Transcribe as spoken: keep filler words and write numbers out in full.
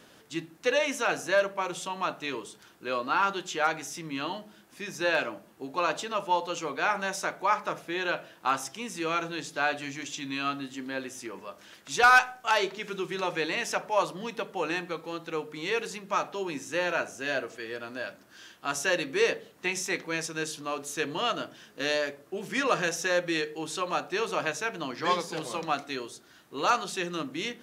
De três a zero para o São Mateus. Leonardo, Thiago e Simeão fizeram. O Colatina volta a jogar nessa quarta-feira, às quinze horas, no estádio Justiniano de Melo e Silva. Já a equipe do Vila Velhense, após muita polêmica contra o Pinheiros, empatou em zero a zero, Ferreira Neto. A Série B tem sequência nesse final de semana. É, o Vila recebe o São Mateus, ó, recebe não, joga com o São Mateus lá no Sernambi.